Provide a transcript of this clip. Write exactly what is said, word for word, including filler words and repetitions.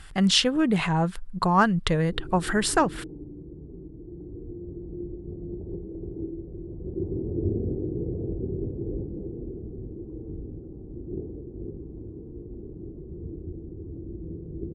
and she would have gone to it of herself.